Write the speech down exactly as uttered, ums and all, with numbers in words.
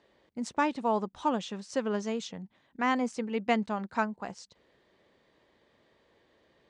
In spite of all the polish of civilization, man is simply bent on conquest.